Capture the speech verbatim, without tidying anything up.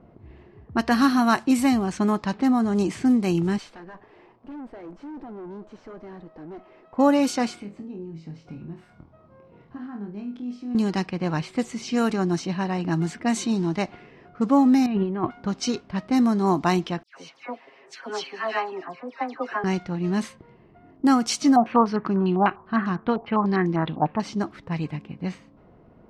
また母は以前はその建物に住んでいましたが、現在重度の認知症であるため、高齢者施設に入所しています。母の年金収入だけでは施設使用料の支払いが難しいので、父母名義の土地、建物を売却して、その支払いに充てたいと考えております。なお、父の相続人は母と長男である私の二人だけです。